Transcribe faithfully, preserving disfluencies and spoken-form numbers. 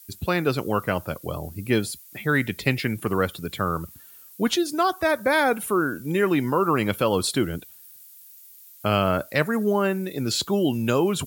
His plan doesn't work out that well. He gives Harry detention for the rest of the term, which is not that bad for nearly murdering a fellow student. Uh, everyone in the school knows